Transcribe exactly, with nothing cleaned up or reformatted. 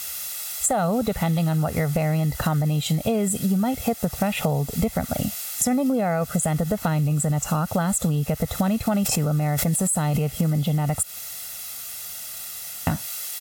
So, depending on what your variant combination is, you might hit the threshold differently. Cerny Guerrero presented the findings in a talk last week at the twenty twenty-two American Society of Human Genetics